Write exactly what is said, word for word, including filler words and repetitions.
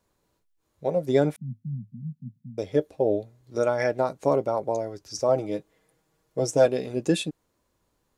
One of the unfortunate the hip hole that I had not thought about while I was designing it was that in addition